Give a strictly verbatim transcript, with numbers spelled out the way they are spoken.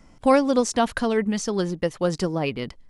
Poor little stuff-colored Miss Elizabeth was delighted.